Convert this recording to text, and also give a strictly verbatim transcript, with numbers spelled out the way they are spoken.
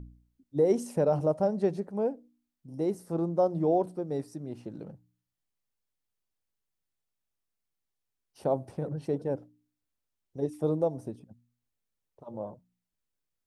Lay's ferahlatan cacık mı? Lay's fırından yoğurt ve mevsim yeşilli mi? Şampiyonu şeker. Lay's fırından mı seçiyorsun? Tamam.